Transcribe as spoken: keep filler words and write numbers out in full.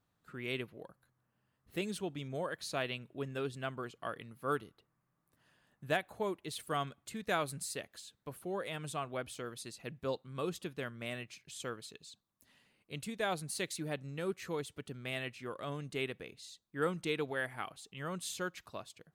creative work. Things will be more exciting when those numbers are inverted. That quote is from two thousand six, before Amazon Web Services had built most of their managed services. In two thousand six, you had no choice but to manage your own database, your own data warehouse, and your own search cluster.